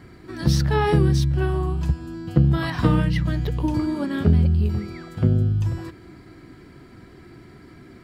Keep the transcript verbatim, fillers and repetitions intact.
The sky was blue, my heart went ooh when I met you.